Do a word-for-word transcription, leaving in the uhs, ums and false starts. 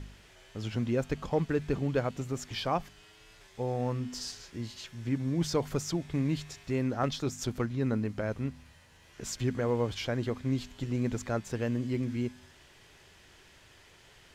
Also schon die erste komplette Runde hat es das geschafft. Und ich muss auch versuchen, nicht den Anschluss zu verlieren an den beiden. Es wird mir aber wahrscheinlich auch nicht gelingen, das ganze Rennen irgendwie